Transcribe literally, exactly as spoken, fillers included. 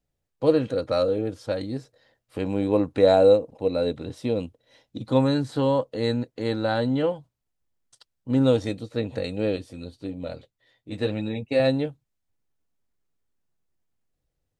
por el Tratado de Versalles, fue muy golpeado por la depresión y comenzó en el año mil novecientos treinta y nueve, si no estoy mal. ¿Y terminó en qué año?